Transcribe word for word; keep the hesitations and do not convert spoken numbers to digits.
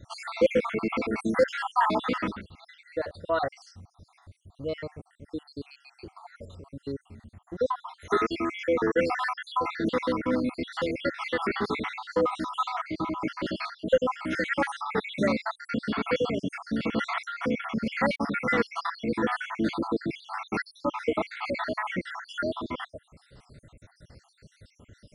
that twice. Then we do